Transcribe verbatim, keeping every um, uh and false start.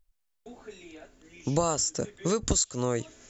баста выпускной